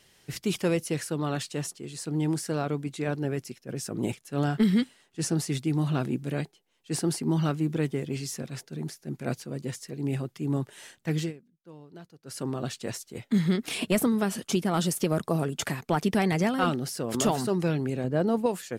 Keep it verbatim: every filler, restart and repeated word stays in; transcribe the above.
V týchto veciach som mala šťastie, že som nemusela robiť žiadne veci, ktoré som nechcela, mm-hmm. že som si vždy mohla vybrať, že som si mohla vybrať aj režiséra, s ktorým chcem pracovať a s celým jeho tímom. Takže to, na toto som mala šťastie. Mm-hmm. Ja som vás čítala, že ste workoholička. Platí to aj naďalej? Áno, som. V čom? Som veľmi rada. No vo všetkom.